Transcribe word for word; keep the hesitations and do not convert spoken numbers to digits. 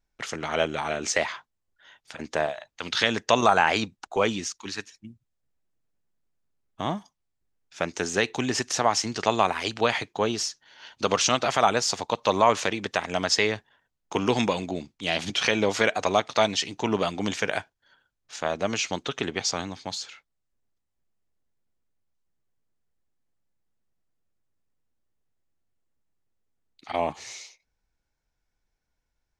في ال- على ال- على الساحه. فانت انت متخيل تطلع لعيب كويس كل ست سنين؟ اه. فانت ازاي كل ست سبع سنين تطلع لعيب واحد كويس؟ ده برشلونه اتقفل عليه الصفقات، طلعوا الفريق بتاع اللمسيه كلهم بقى نجوم. يعني متخيل لو فرقه طلعت قطاع الناشئين كله بقى نجوم الفرقه؟ فده مش منطقي اللي بيحصل هنا في مصر. اه.